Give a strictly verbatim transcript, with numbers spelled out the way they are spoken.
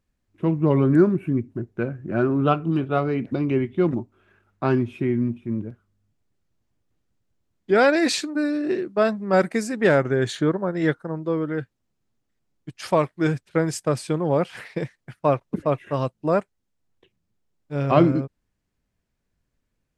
Çok zorlanıyor musun gitmekte? Yani uzak bir mesafeye gitmen gerekiyor mu? Aynı şehrin içinde. Yani şimdi ben merkezi bir yerde yaşıyorum. Hani yakınımda böyle üç farklı tren istasyonu var. Farklı farklı hatlar. Abi Ee,